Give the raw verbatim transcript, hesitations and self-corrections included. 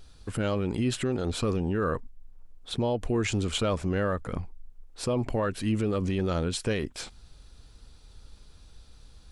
are found in Eastern and Southern Europe, small portions of South America, some parts even of the United States.